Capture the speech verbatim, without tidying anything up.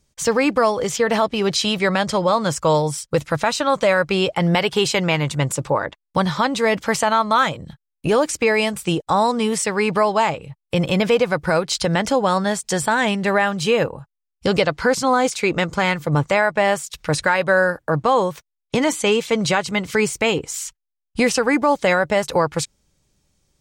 Cerebral is here to help you achieve your mental wellness goals with professional therapy and medication management support. one hundred percent online. You'll experience the all-new Cerebral Way, an innovative approach to mental wellness designed around you. You'll get a personalized treatment plan from a therapist, prescriber, or both in a safe and judgment-free space. Your Cerebral therapist or prescriber